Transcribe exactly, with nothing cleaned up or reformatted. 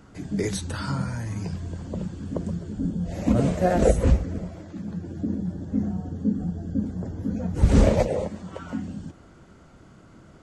It's time. Run the test.